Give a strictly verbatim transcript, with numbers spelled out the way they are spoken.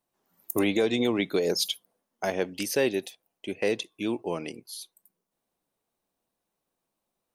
Regarding your request, I have decided to head your warnings.